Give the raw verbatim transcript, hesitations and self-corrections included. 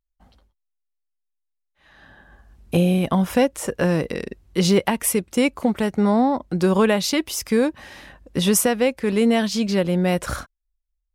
Et en fait, euh, j'ai accepté complètement de relâcher puisque je savais que l'énergie que j'allais mettre